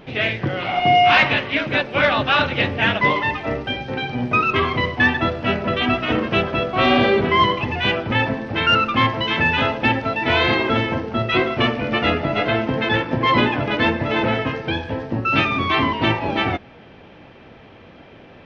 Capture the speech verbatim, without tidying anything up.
Hey girl, I got you, cause we're all about to get cannibal.